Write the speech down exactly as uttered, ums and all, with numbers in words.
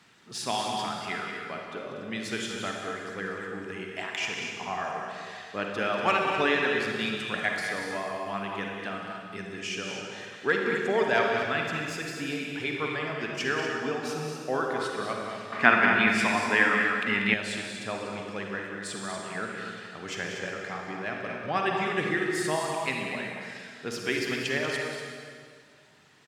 the songs on here, but uh, the musicians aren't very clear who they actually are. But uh, wanted to play it. It was a neat track, so I uh, wanted to get it done in this show. Right before that was nineteen sixty-eight Paperman, the Gerald Wilson Orchestra. Kind of a neat song there. And yes, you can tell that we play records around here. I wish I had a better copy of that, but I wanted you to hear the song anyway. This is Basement Jazz.